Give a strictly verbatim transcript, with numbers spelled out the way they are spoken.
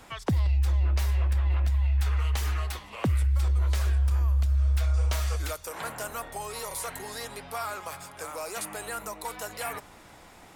La tormenta no ha podido sacudir mi palma. Tengo a Dios peleando contra el diablo.